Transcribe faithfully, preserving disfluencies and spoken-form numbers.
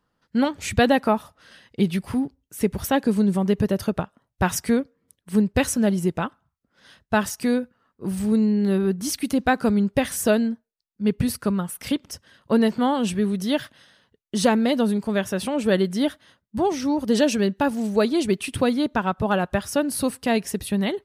Non, je suis pas d'accord. Et du coup, c'est pour ça que vous ne vendez peut-être pas. Parce que vous ne personnalisez pas, parce que vous ne discutez pas comme une personne, mais plus comme un script. Honnêtement, je vais vous dire, jamais dans une conversation, je vais aller dire « Bonjour ». Déjà, je ne vais pas vous voyer, je vais tutoyer par rapport à la personne, sauf cas exceptionnel.